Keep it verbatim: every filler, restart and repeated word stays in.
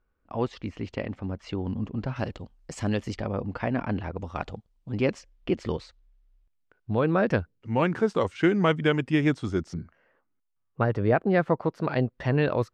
ausschließlich der Information und Unterhaltung. Es handelt sich dabei um keine Anlageberatung. Und jetzt geht's los. Moin Malte. Moin Christoph, schön mal wieder mit dir hier zu sitzen. Malte, wir hatten ja vor kurzem ein Panel aus